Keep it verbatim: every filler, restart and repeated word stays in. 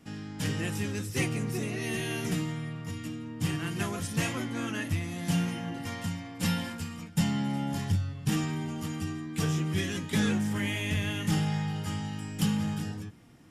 And through the thick and thin, and I know it's never gonna end. Cause you've been a good friend.